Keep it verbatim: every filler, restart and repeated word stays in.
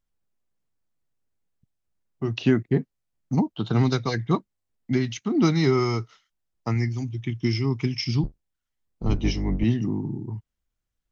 Ok, ok. Non, totalement d'accord avec toi. Mais tu peux me donner euh, un exemple de quelques jeux auxquels tu joues? Euh, des jeux mobiles ou...